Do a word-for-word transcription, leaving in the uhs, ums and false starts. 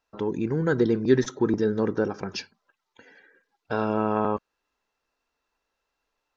in una delle migliori scuderie del nord della Francia. Uh,